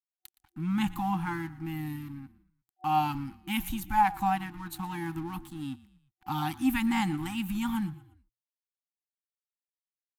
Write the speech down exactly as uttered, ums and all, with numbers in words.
Mecole Hardman. Um, if he's back, Clyde Edwards-Helaire, the rookie. Uh, even then, Le'Veon